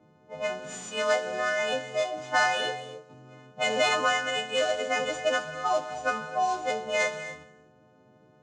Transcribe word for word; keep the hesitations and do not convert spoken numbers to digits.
And then when I do it, I'm just gonna post some poses here.